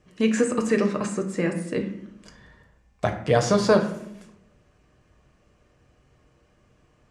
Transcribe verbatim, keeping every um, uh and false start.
Jak ses ocitl v asociaci? Tak já jsem se